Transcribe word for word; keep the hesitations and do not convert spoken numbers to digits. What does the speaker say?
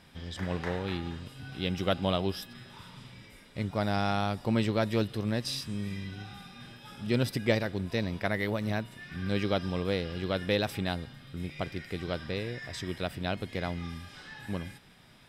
És molt bo i, i hem jugat molt a gust. En quant a com he jugat jo el torneig, jo no estic gaire content, encara que he guanyat, no he jugat molt bé, he jugat bé la final. L'únic partit que he jugat bé ha sigut la final perquè era un, bueno,